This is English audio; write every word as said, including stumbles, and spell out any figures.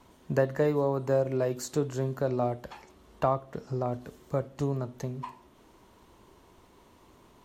That guy over there likes to drink a lot, talked a lot, but do nothing.